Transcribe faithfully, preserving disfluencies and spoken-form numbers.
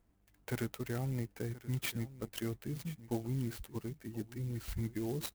Територіальний та етнічний патріотизм повинні створити єдиний симбіоз